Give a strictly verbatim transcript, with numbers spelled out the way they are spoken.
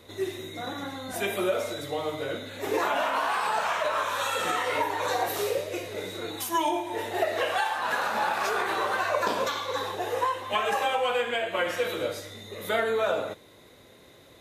Syphilis is one of them. True. Understand what they meant by syphilis? Very well.